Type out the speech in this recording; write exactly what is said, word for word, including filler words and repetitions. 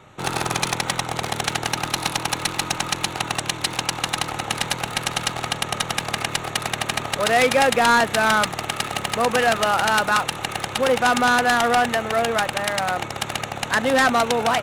Well, there you go, guys. Um, a little bit of a, uh, about twenty-five mile an hour run down the road right there. Um, I do have my little light